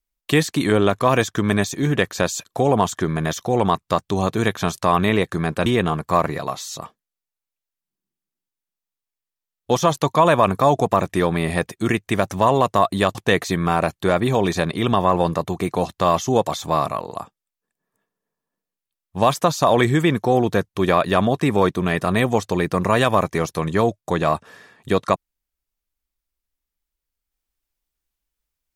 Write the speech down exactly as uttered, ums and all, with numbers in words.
Keskiyöllä kahdeskymmenesyhdeksäs kolmaskymmenes kolmatta tuhatyhdeksänsataaneljäkymmentä Vienan Karjalassa. Osasto Kalevan kaukopartiomiehet yrittivät vallata jatteeksi määrättyä vihollisen ilmavalvontatukikohtaa Suopasvaaralla. Vastassa oli hyvin koulutettuja ja motivoituneita Neuvostoliiton rajavartioston joukkoja, jotka